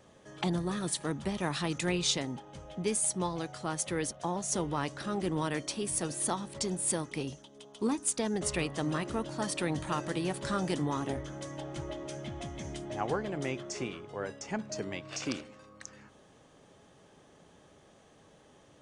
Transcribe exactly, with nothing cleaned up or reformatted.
and allows for better hydration. This smaller cluster is also why Kangen water tastes so soft and silky. Let's demonstrate the microclustering property of Kangen water. Now we're going to make tea, or attempt to make tea.